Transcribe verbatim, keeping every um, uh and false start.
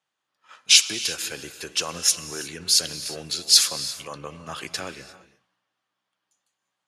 Später verlegte Jonathan Williams seinen Wohnsitz von London nach Italien.